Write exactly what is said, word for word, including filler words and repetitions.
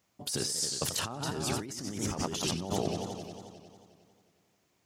Of Tartar's recently published novel.